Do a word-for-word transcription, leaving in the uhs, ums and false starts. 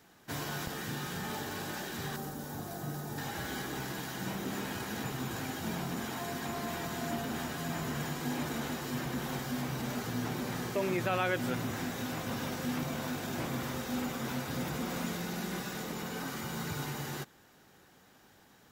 东尼莎那个字。